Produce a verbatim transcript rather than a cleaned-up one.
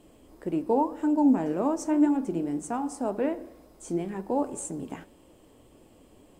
그리고 한국말로 설명을 드리면서 수업을 진행하고 있습니다.